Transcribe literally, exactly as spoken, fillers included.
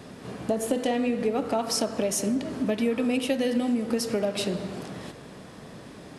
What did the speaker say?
That's the time you give a cough suppressant, but you have to make sure there is no mucus production.